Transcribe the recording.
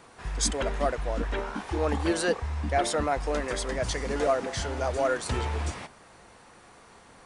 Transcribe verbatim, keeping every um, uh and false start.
to store that product water. If you want to use it, you have a certain amount of chlorine in there, so we got to check it every hour to make sure that water is usable.